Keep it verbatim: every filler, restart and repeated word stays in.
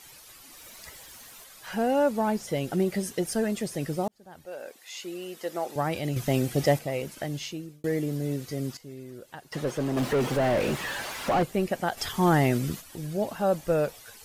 Her writing, I mean, because it's so interesting, because after that book, she did not write anything for decades, and she really moved into activism in a big way. But I think at that time, what her book